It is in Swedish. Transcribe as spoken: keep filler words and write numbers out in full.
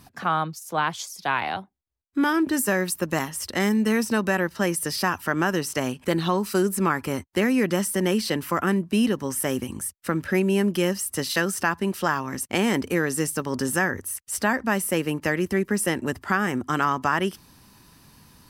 com slash style. Mom deserves the best, and there's no better place to shop for Mother's Day than Whole Foods Market. They're your destination for unbeatable savings, from premium gifts to show-stopping flowers and irresistible desserts. Start by saving thirty-three percent with Prime on all body...